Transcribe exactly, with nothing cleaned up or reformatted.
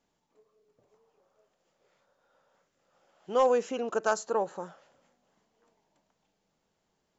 новый фильм катастрофа